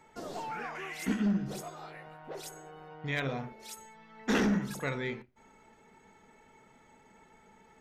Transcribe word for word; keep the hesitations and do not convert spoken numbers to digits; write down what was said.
Mierda. Perdí.